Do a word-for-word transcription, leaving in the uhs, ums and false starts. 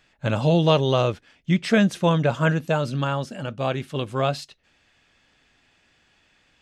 and a whole lot of love, you transformed one hundred thousand miles and a body full of rust